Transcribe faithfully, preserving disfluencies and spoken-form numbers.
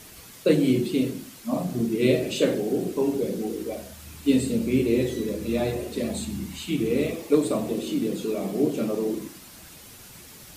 တည်ဖြင့်နော်လူတွေရဲ့အချက်ကိုဖုံးကွယ်ဖို့အတွက်ပြင်ဆင်ပေးတယ်ဆိုတဲ့တရားရဲ့အကြံရှိရှိတယ်လှုပ်ဆောင်ချက်ရှိတယ်ဆိုတာကိုကျွန်တော်တို့